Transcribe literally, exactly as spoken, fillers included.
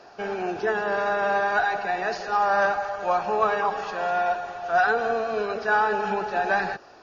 جاءك يسعى وهو يخشى فأنت عنه تلهى